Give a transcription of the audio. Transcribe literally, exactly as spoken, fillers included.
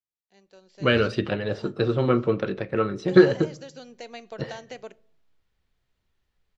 Bueno, Entonces, sí, también eso, eso es un buen punto ahorita que lo mencionas. ¿verdad? Esto es un tema importante porque